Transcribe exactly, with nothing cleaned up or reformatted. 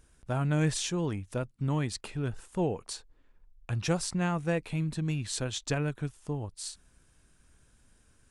Thou knowest surely that noise killeth thought, and just now there came to me such delicate thoughts.